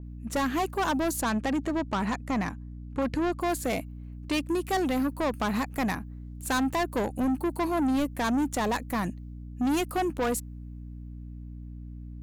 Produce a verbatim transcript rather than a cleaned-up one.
ᱡᱟᱦᱟᱸᱭ ᱠᱚ ᱟᱵᱚ ᱥᱟᱱᱛᱟᱲᱤ ᱛᱮᱵᱚ ᱯᱟᱲᱦᱟᱜ ᱠᱟᱱᱟ, ᱯᱟᱹᱴᱷᱩᱣᱟᱹ ᱠᱚ ᱥᱮ ᱴᱮᱠᱱᱤᱠᱮᱞ ᱨᱮᱦᱚᱸ ᱠᱚ ᱯᱟᱲᱦᱟᱜ ᱠᱟᱱᱟ ᱥᱟᱱᱛᱟᱲ ᱠᱚ, ᱩᱱᱠᱩ ᱠᱚᱦᱚᱸ ᱱᱤᱭᱟᱹ ᱠᱟᱹᱢᱤ ᱪᱟᱞᱟᱜ ᱠᱟᱱ ᱱᱤᱭᱟᱹ ᱠᱷᱚᱱ ᱯᱚᱭᱥᱟ